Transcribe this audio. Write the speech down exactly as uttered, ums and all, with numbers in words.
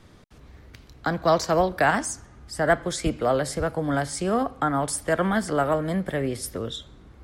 En qualsevol cas, serà possible la seva acumulació en els termes legalment previstos.